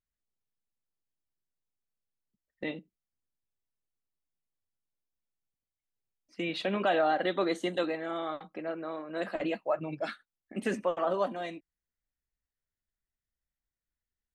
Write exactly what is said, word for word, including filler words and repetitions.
Sí. Sí, yo nunca lo agarré porque siento que no, que no, no, no dejaría jugar nunca. Entonces, por las dudas no entro.